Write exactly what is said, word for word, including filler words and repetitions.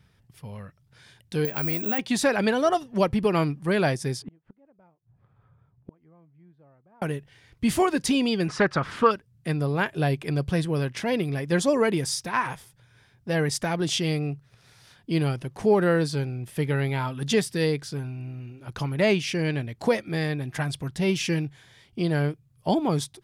for doing. I mean, like you said, I mean, a lot of what people don't realize is you forget about what your own views are about it before the team even sets a foot in the la- like in the place where they're training. Like, there's already a staff. They're establishing, you know, the quarters and figuring out logistics and accommodation and equipment and transportation, you know, almost